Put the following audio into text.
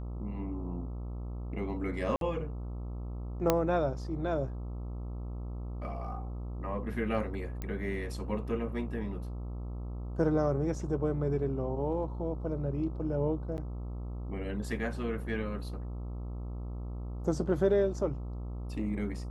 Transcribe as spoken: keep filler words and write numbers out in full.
Mm, pero con bloqueador. No, nada, sin nada. Ah, no, prefiero la hormiga. Creo que soporto los veinte minutos. Pero las hormigas se te pueden meter en los ojos, por la nariz, por la boca. Bueno, en ese caso prefiero el sol. Entonces prefieres el sol. Sí, creo que sí.